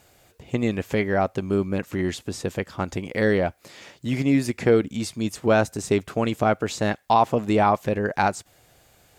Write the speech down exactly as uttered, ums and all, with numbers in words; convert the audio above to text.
opinion to figure out the movement for your specific hunting area. You can use the code East Meets West to save twenty-five percent off of the outfitter at